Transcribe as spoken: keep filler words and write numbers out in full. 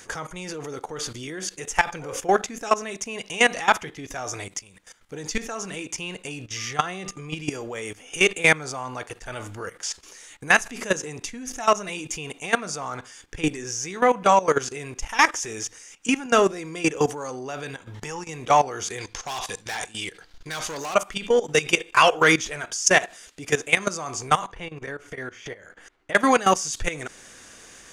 companies over the course of years. It's happened before two thousand eighteen and after two thousand eighteen. But in two thousand eighteen, a giant media wave hit Amazon like a ton of bricks. And that's because in two thousand eighteen, Amazon paid zero dollars in taxes, even though they made over eleven billion dollars in profit that year. Now, for a lot of people, they get outraged and upset because Amazon's not paying their fair share. Everyone else is paying an